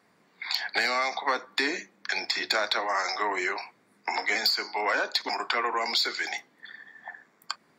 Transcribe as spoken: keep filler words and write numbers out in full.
newankubadde nti taata wange oyo omugenzi Bowa yattibwa mu lutalo lwa Museveni